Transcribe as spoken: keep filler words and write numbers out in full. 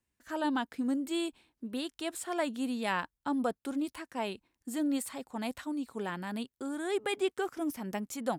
खालामाखैमोन दि बे केब सालायगिरिया अम्बत्तूरनि थाखाय जोंनि सायख'नाय थावनिखौ लानानै ओरैबायदि गोख्रों सानदांथि दं!